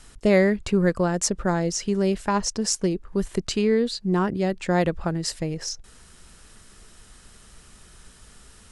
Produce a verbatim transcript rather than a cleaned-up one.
There, to her glad surprise, he lay fast asleep, with the tears not yet dried upon his face.